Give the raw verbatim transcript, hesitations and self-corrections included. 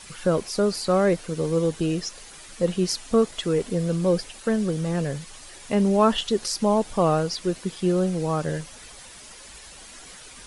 who felt so sorry for the little beast that he spoke to it in the most friendly manner, and washed its small paws with the healing water.